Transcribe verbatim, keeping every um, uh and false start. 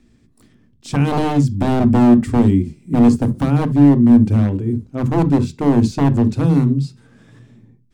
Chinese bamboo tree. It is the five-year mentality. I've heard this story several times.